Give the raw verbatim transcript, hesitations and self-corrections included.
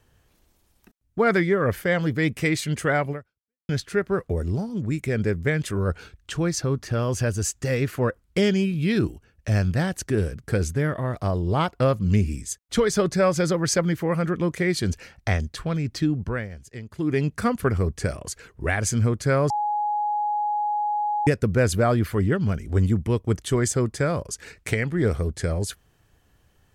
Whether you're a family vacation traveler, business tripper, or long weekend adventurer, Choice Hotels has a stay for any you. And that's good, because there are a lot of me's. Choice Hotels has over seventy-four hundred locations and twenty-two brands, including Comfort Hotels, Radisson Hotels. Get the best value for your money when you book with Choice Hotels, Cambria Hotels,